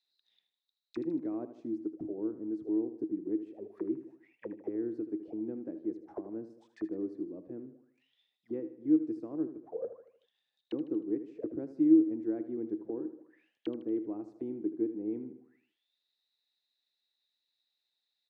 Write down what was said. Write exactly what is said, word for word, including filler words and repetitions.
Didn't God choose the poor in this world to be rich in faith and heirs of the kingdom that he has promised to those who love him? Yet you have dishonored the poor. Don't the rich oppress you and drag you into court? Don't they blaspheme the good name